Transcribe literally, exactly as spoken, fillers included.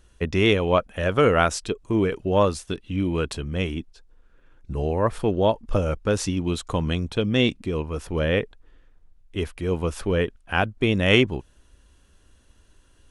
idea whatever as to who it was that you were to meet, nor for what purpose he was coming to meet Gilverthwaite, if Gilverthwaite had been able